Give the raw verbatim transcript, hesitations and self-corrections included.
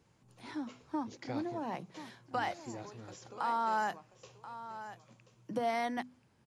Huh, huh, I wonder why. But, uh, uh, then